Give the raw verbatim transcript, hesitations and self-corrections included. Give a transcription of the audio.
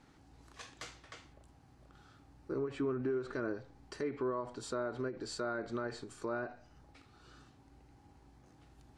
Then what you want to do is kind of taper off the sides, make the sides nice and flat.